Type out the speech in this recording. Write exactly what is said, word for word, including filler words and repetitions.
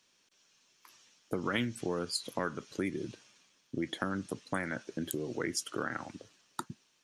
The rainforests are depleted; we turned the planet into a waste ground.